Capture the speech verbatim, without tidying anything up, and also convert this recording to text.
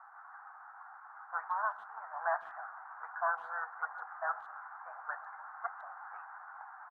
There will be an election because it is a southeast England constituency.